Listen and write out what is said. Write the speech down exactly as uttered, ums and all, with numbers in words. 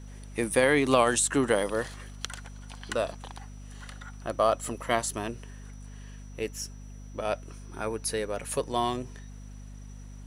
a very large screwdriver that I bought from Craftsman. It's about, I would say about a foot long,